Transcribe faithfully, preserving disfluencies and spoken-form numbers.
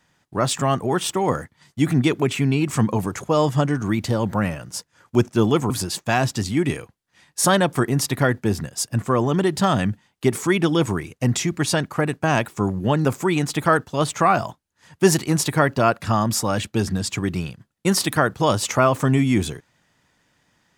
restaurant, or store, you can get what you need from over twelve hundred retail brands, with deliveries as fast as you do. Sign up for Instacart Business, and for a limited time, get free delivery and two percent credit back for one the free Instacart Plus trial. Visit instacart.com slash business to redeem. Instacart Plus trial for new users.